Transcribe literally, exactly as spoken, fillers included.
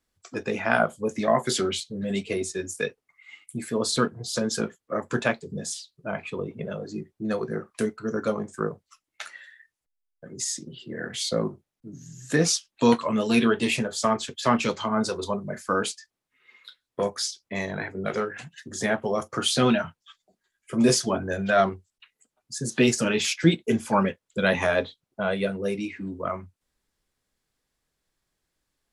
that they have with the officers in many cases, that you feel a certain sense of, of protectiveness, actually, you know, as you know what they're, they're, they're going through. Let me see here. So this book on the later edition of Sancho, Sancho Panza was one of my first books. And I have another example of persona from this one. And um, this is based on a street informant that I had, a young lady who um,